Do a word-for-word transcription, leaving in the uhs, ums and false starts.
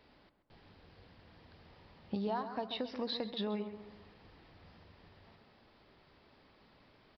Я хочу слышать джой